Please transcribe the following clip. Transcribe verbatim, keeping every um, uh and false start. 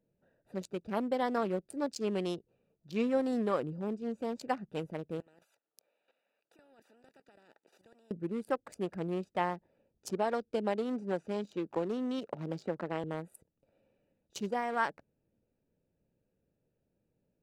そしてキャンベラのよっつのチームにじゅうよにんの日本人選手が派遣されています。今日はその中からシドニーブルーソックスに加入した千葉ロッテマリーンズの選手ごにんにお話を伺います。取材は